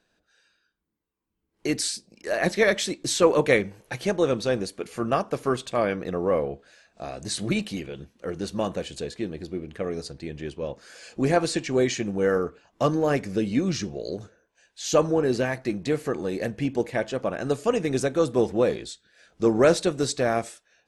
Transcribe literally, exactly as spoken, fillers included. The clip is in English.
It's I think actually so okay. I can't believe I'm saying this, but for not the first time in a row, uh, this week even, or this month, I should say, excuse me, because we've been covering this on T N G as well. We have a situation where, unlike the usual, someone is acting differently, and people catch up on it. And the funny thing is that goes both ways. The rest of the staff